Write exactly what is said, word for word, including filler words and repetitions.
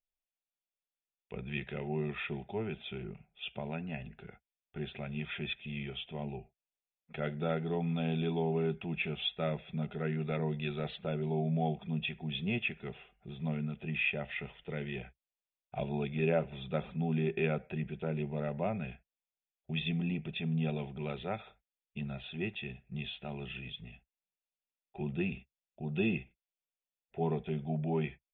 Под вековую шелковицею спала нянька, прислонившись к ее стволу. Когда огромная лиловая туча, встав на краю дороги, заставила умолкнуть и кузнечиков, знойно трещавших в траве, а в лагерях вздохнули и оттрепетали барабаны, у земли потемнело в глазах, и на свете не стало жизни. «Куды? Куды?» Поротой губой